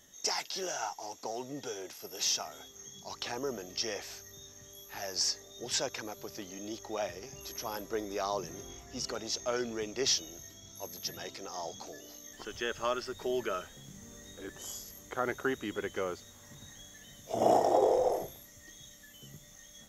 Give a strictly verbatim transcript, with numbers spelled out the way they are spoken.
spectacular our golden bird for the show. Our cameraman Jeff has also come up with a unique way to try and bring the owl in. He's got his own rendition of the Jamaican owl call. So Jeff, how does the call go? It's kind of creepy, but it goes.